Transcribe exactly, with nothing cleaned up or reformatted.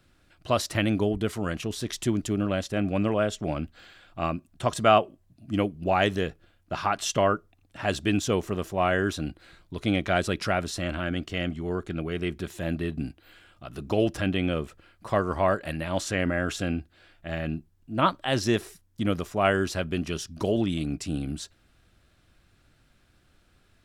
plus ten in goal differential, six two and two in their last ten, won their last one. Um, talks about, you know, why the, the hot start has been so for the Flyers, and looking at guys like Travis Sanheim and Cam York and the way they've defended, and uh, the goaltending of Carter Hart and now Sam Ersson. And not as if, you know, the Flyers have been just goalieing teams.